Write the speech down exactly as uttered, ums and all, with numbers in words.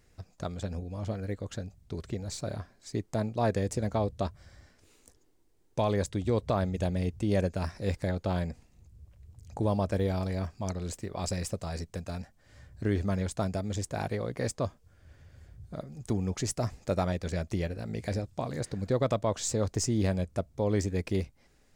tämmöisen huumausainerikoksen tutkinnassa. Ja sitten laite-etsinnän kautta paljastui jotain, mitä me ei tiedetä, ehkä jotain kuvamateriaalia mahdollisesti aseista tai sitten tämän ryhmän jostain tämmöisistä äärioikeistotunnuksista. Tätä me ei tosiaan tiedetä, mikä sieltä paljastui, mutta joka tapauksessa se johti siihen, että poliisi teki